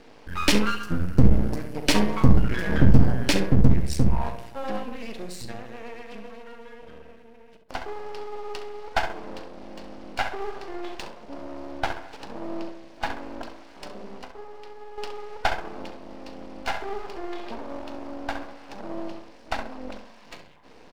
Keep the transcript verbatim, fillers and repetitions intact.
It's not for me to say.